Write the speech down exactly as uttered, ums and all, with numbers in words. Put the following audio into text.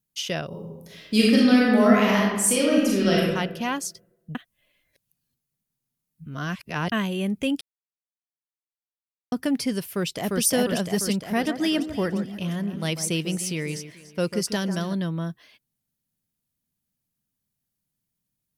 show. You can learn more at Sailing Through Life podcast. My God. Hi, and thank you. Welcome to the first episode first, of this first, incredibly first, important first, and life-saving series focused on melanoma